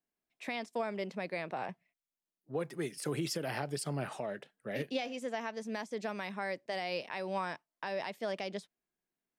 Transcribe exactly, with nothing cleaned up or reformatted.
transformed into my grandpa. What? Wait, so he said, I have this on my heart, right? Yeah, he says, I have this message on my heart that I, I want, I, I feel like I just